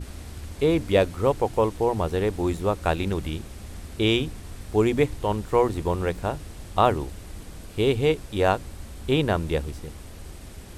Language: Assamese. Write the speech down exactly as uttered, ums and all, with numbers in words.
এই ব্যাঘ্ৰ প্ৰকল্পৰ মাজেৰে বৈ যোৱা কালি নদী এই পৰিৱেশ তন্ত্ৰৰ জীৱনৰেখা, আৰু সেয়েহে ইয়াক এই নাম দিয়া হৈছে।